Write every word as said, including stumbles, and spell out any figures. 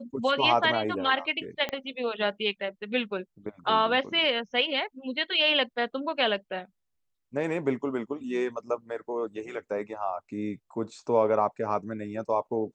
वो कुछ तो ये हाथ में आ सारी ही तो जाएगा मार्केटिंग आपके। स्ट्रेटेजी भी हो जाती है एक टाइप से, बिल्कुल। बिल्कुल आ, बिल्कुल। वैसे सही है, मुझे तो यही लगता है, तुमको क्या लगता है? नहीं नहीं, बिल्कुल बिल्कुल, ये मतलब मेरे को यही लगता है कि हाँ, कि कुछ तो अगर आपके हाथ में नहीं है तो आपको